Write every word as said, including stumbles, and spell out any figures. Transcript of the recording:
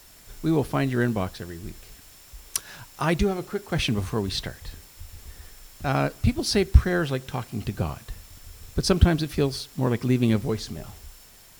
We will find your inbox every week. I do have a quick question before we start. Uh, people say prayer is like talking to God, but sometimes it feels more like leaving a voicemail.